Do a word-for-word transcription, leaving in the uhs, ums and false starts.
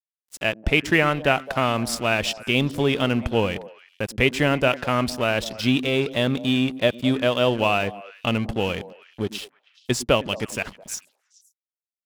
at patreon.com slash gamefully unemployed. That's patreon.com slash G A M E F U L L Y unemployed, which is spelled like it sounds.